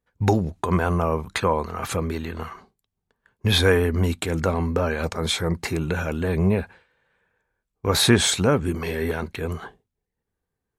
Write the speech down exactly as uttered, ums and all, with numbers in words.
bok om en av klanerna, familjerna. Nu säger Mikael Damberg att han känt till det här länge. Vad sysslar vi med egentligen?